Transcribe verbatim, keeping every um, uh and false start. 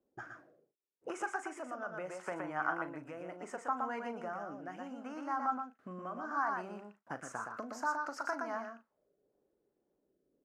Isa kasi sa mga best friend niya ang nagbigay ng isa pang wedding gown na hindi lamang mamahalin at saktong-sakto sa kanya,